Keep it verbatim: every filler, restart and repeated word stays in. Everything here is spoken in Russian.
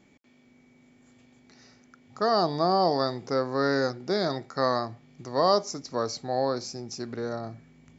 канал нтв днк двадцать восьмое сентября